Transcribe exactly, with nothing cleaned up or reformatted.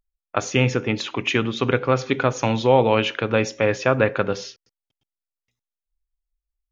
A ciência tem discutido sobre a classificação zoológica da espécie há décadas.